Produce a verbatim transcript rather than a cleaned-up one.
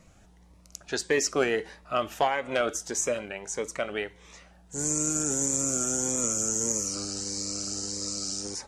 just basically um, five notes descending. So it's going to be zzz,